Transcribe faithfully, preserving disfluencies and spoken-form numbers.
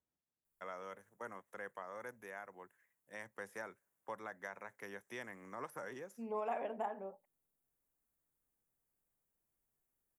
Escaladores, bueno, trepadores de árbol, en especial por las garras que ellos tienen. ¿No lo sabías? No, la verdad, no.